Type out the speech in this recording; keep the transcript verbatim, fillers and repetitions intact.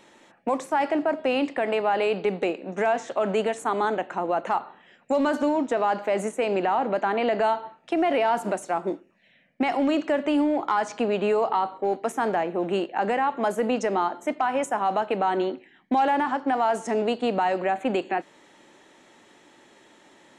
Motorcycle पर paint करने वाले डिब्बे, ब्रश और दीगर सामान रखा हुआ था। वो मजदूर जवाद फैजी से मिला और बताने लगा कि मैं रियाज बसरा हूँ। मैं उम्मीद करती हूँ आज की वीडियो आपको पसंद आई होगी। अगर आप मजहबी जमात सिपाही सहाबा के बानी मौलाना हक नवाज जंगवी की बायोग्राफी देखना